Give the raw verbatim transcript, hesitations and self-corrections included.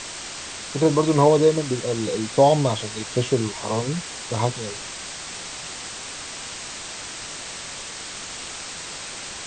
فكرة برضو ان هو دايما بيبقى ال- الطعم عشان يقفشوا الحرامي. ضحكني أوي.